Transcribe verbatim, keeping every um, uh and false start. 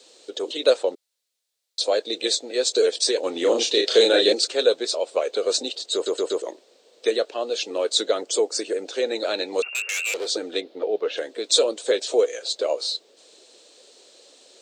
Torhüter vom Zweitligisten erster F C Union steht Trainer Jens Keller bis auf Weiteres nicht zur Verfügung. Der japanische Neuzugang zog sich im Training einen Muskelriss im linken Oberschenkel zu und fällt vorerst aus.